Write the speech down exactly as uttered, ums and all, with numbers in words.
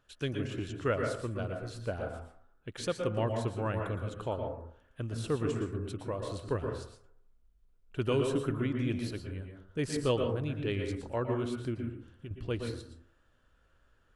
distinguish his dress from that of his staff, except the marks of rank on his collar and the service ribbons across his breast. To those who could read the insignia, they spelled many days of arduous duty in places